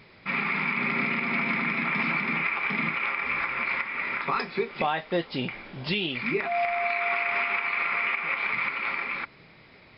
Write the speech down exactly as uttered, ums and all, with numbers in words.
five fifty. five fifty. G. Yeah.